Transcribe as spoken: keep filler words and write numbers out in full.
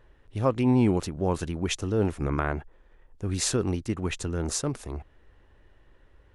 He hardly knew what it was that he wished to learn from the man, though he certainly did wish to learn something.